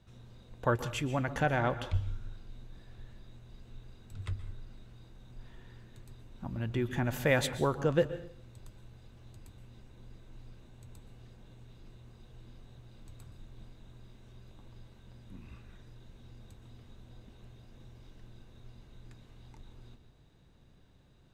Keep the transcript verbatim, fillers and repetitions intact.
part that you want to cut out. I'm going to do kind of fast work of it.